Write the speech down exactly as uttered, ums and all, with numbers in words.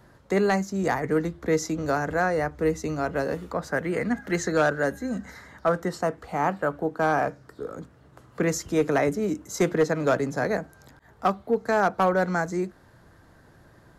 त्यसलाई चाहिँ hydraulic pressing गरेर या प्रेसिङ गरेर कसरी हैन प्रेस गरेर चाहिँ अब त्यसलाई फ्याट र कोका प्रेस केकलाई चाहिँ सेपरेसन गरिन्छ क्या। अब कोका पाउडरमा चाहिँ